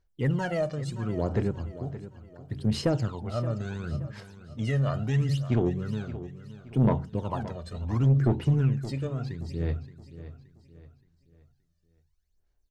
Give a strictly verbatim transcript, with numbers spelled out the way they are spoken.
옛날에 하던 식으로 와드를 받고 좀 시야 작업을 하면은 이제는 안 되는 시기가 오면은 좀 막 너가 말한 것처럼 물음표 핀을 찍으면서 이제